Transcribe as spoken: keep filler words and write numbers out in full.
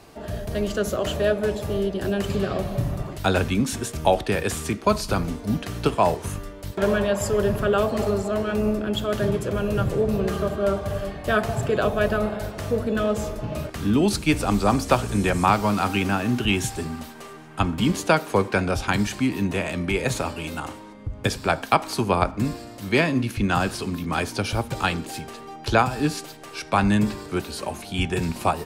Denke ich, dass es auch schwer wird, wie die anderen Spiele auch. Allerdings ist auch der S C Potsdam gut drauf. Wenn man jetzt so den Verlauf unserer Saison anschaut, dann geht es immer nur nach oben und ich hoffe, ja, es geht auch weiter hoch hinaus. Los geht's am Samstag in der Margon Arena in Dresden. Am Dienstag folgt dann das Heimspiel in der M B S Arena. Es bleibt abzuwarten, wer in die Finals um die Meisterschaft einzieht. Klar ist, spannend wird es auf jeden Fall.